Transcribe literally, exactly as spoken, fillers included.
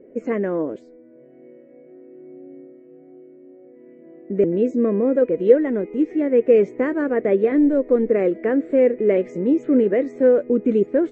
sanos. Del mismo modo que dio la noticia de que estaba batallando contra el cáncer, la ex Miss Universo utilizó